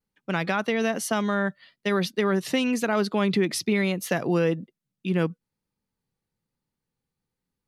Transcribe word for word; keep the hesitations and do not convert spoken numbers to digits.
when I got there that summer, there was, there were things that I was going to experience that would, you know,